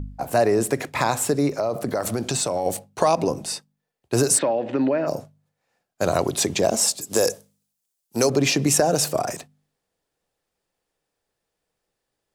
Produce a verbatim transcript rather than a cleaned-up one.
That is, the capacity of the government to solve problems. Does it solve them well? And I would suggest that nobody should be satisfied.